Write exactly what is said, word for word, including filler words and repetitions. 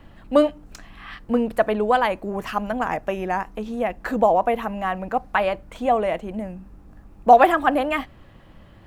มึงมึงจะไปรู้อะไรกูทำตั้งหลายปีแล้วไอ้เหี้ยคือบอกว่าไปทำงานมึงก็ไปเที่ยวเลยอาทิตย์นึงบอกไปทำคอนเทนต์ไง